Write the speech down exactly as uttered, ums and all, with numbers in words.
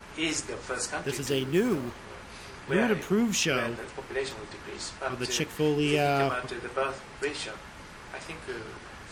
is the first country. This is a new, new and improved show the population will decrease. But with the Chick Foley uh, the birth ratio, I think. Uh,